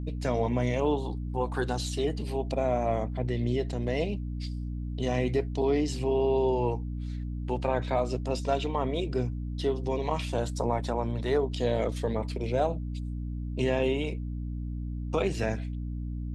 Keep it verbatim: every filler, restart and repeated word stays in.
Então, amanhã eu vou acordar cedo, vou pra academia também, e aí depois vou vou para casa, pra cidade de uma amiga, que eu vou numa festa lá que ela me deu, que é a formatura dela. E aí, pois é.